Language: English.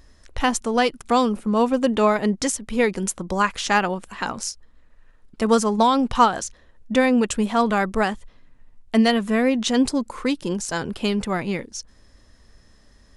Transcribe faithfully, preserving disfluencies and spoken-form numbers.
Past the light thrown from over the door and disappear against the black shadow of the house. There was a long pause, during which we held our breath, and then a very gentle creaking sound came to our ears.